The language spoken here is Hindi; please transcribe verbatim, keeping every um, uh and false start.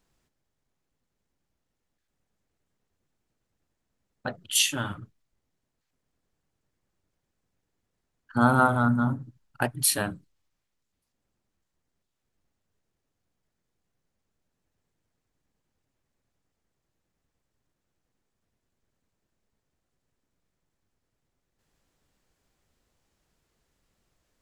अच्छा। हाँ हाँ हाँ हाँ। अच्छा।